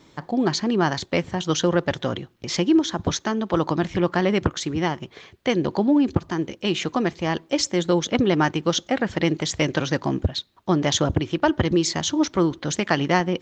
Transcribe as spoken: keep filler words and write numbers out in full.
cunhas animadas pezas do seu repertorio. Seguimos apostando polo comercio local e de proximidade, tendo como un importante eixo comercial estes dous emblemáticos e referentes centros de compras, onde a súa principal premisa son os produtos de calidade